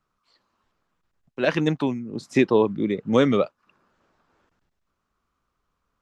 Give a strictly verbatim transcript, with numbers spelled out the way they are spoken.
في الاخر نمت ونسيت هو بيقول ايه. المهم بقى